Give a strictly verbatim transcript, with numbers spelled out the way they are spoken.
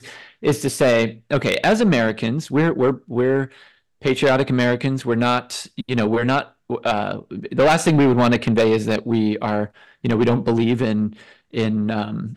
is to say, okay, as Americans, we're we're we're patriotic Americans. We're not, you know, we're not. Uh, the last thing we would want to convey is that we are, you know, we don't believe in in um,